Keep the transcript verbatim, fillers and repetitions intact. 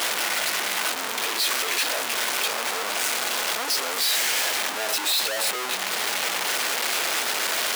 He's a pretty fat John Burrow. That's nice. Matthew Stafford.